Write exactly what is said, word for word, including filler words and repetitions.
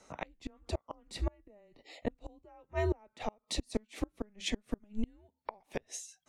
I jumped onto my bed and pulled out my laptop to search for furniture for my new office.